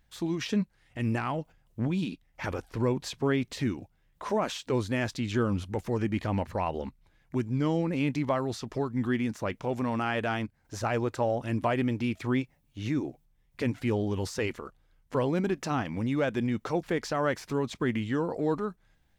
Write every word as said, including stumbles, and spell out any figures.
solution, and now we have a throat spray too. Crush those nasty germs before they become a problem. With known antiviral support ingredients like povidone iodine, xylitol, and vitamin D three, you can feel a little safer. For a limited time, when you add the new Cofix R X throat spray to your order,